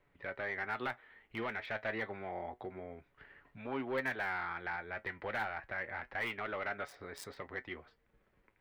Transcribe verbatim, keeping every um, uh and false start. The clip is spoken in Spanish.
y trata de ganarla, y bueno, ya estaría como como muy buena la, la, la temporada hasta hasta ahí, ¿no? Logrando esos, esos objetivos.